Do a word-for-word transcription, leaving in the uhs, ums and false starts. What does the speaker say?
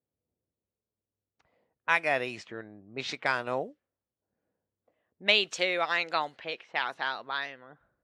I got Eastern Michigan. Me too. I ain't gonna pick South Alabama.